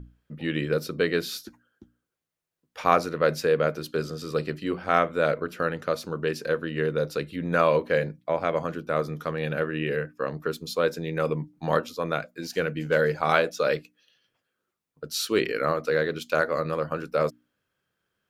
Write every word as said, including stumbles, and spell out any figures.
beauty. That's the biggest positive I'd say about this business is like, if you have that returning customer base every year, that's like, you know, okay, I'll have a hundred thousand coming in every year from Christmas lights. And you know, the margins on that is going to be very high. It's like, it's sweet. You know, it's like, I could just tackle another hundred thousand.